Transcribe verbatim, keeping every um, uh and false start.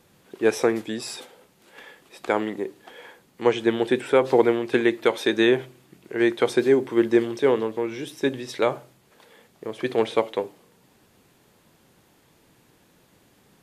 Il y a cinq vis. C'est terminé. Moi j'ai démonté tout ça pour démonter le lecteur C D. Le lecteur C D, vous pouvez le démonter en enlevant juste cette vis là. Et ensuite en le sortant.